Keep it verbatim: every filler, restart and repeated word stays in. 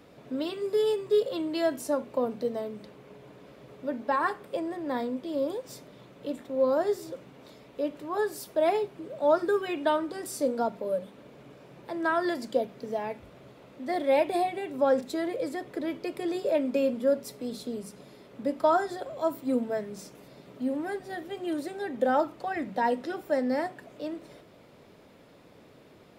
mainly in the Indian subcontinent. But back in the nineties, it was it was spread all the way down till Singapore. And now let's get to that. The red-headed vulture is a critically endangered species because of humans. Humans have been using a drug called diclofenac in